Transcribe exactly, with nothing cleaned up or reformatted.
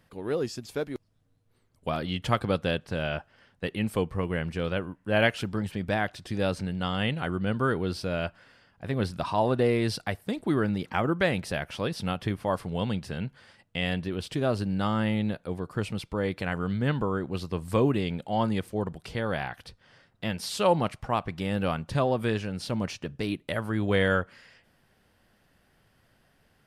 really, since February. Wow, you talk about that uh, that info program, Joe. That that actually brings me back to two thousand nine. I remember it was, uh, I think it was the holidays. I think we were in the Outer Banks, actually, so not too far from Wilmington. And it was two thousand nine over Christmas break, and I remember it was the voting on the Affordable Care Act. And so much propaganda on television, so much debate everywhere.